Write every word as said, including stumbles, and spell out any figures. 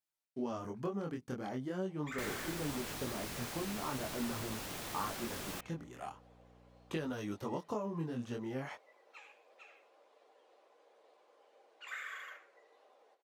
وربما بالتبعية ينظر إلى المجتمع ككل على أنهم عائلة كبيرة. كان يتوقع من الجميع